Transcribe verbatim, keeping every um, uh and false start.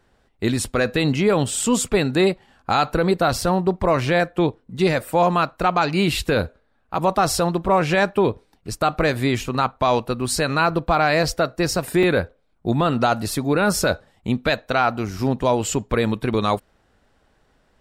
Eles pretendiam suspender a tramitação do projeto de reforma trabalhista. A votação do projeto está previsto na pauta do Senado para esta terça-feira. O mandado de segurança, impetrado junto ao Supremo Tribunal